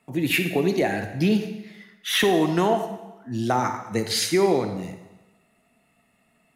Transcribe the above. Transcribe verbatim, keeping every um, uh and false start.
quindi cinque miliardi sono la versione